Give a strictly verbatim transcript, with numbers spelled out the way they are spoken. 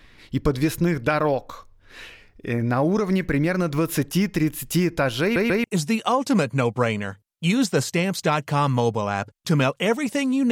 и подвесных дорог на уровне примерно двадцать-тридцать этажей. Is the ultimate no-brainer. Use the Stamps dot com mobile app to mail everything you need.